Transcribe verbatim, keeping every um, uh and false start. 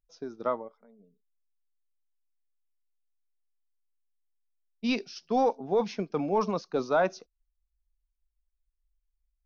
здравоохранения. И что, в общем-то, можно сказать